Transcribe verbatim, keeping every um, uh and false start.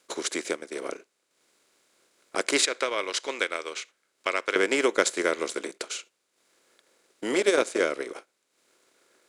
justicia medieval. Aquí se ataba a los condenados para prevenir o castigar los delitos. Mire hacia arriba.